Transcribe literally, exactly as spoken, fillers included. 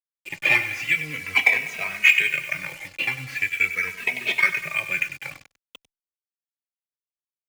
Die Priorisierung in den Kennzahlen stellt auch eine Orientierungshilfe bei der Dringlichkeit der Bearbeitung dar.